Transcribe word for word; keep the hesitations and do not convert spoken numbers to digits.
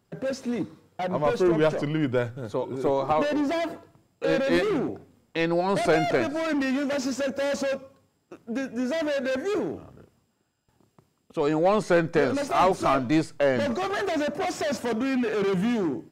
pay slip. And I'm afraid we have to leave it there. So, so how? They deserve a review. In, in one but sentence. People in the university sector also deserve a review. So in one sentence, how so can this end? The government has a process for doing a review.